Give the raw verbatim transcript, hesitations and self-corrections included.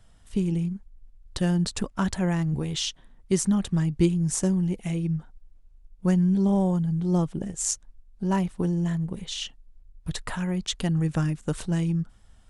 Feeling, turned to utter anguish, is not my being's only aim. When lorn and loveless, life will languish, but courage can revive the flame,